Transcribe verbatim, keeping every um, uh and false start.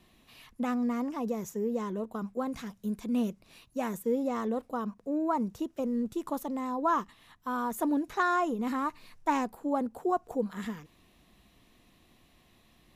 ดังนั้นค่ะอย่าซื้อยาลดความอ้วนทางอินเทอร์เน็ตอย่าซื้อยาลดความอ้วนที่เป็นที่โฆษณาว่าสมุนไพรนะคะแต่ควรควบคุมอาหาร